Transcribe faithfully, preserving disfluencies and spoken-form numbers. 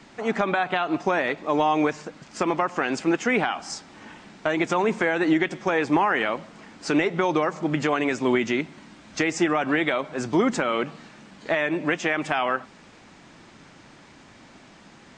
You come back out and play along with some of our friends from the Treehouse. I think it's only fair that you get to play as Mario. So Nate Bildorf will be joining as Luigi, J C Rodrigo as Blue Toad, and Rich Amtower